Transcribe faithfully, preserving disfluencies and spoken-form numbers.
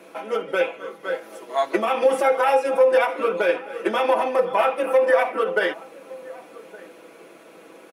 Ahlul Bayt. Imam Musa Kazim from the Ahlul Bayt. Imam Muhammad Baqir from the Ahlul Bayt.